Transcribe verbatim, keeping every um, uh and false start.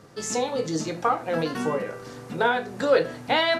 Sandwiches your partner made for you. Not good. And